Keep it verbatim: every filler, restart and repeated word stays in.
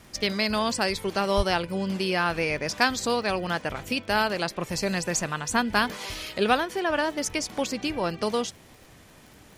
Quien menos ha disfrutado de algún día de descanso, de alguna terracita, de las procesiones de Semana Santa. El balance, la verdad, es que es positivo en todos